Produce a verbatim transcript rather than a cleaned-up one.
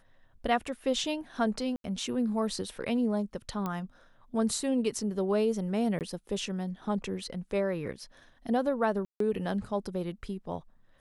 But after fishing, hunting, and shoeing horses for any length of time, one soon gets into the ways and manners of fishermen, hunters, and farriers, and other rather rude and uncultivated people.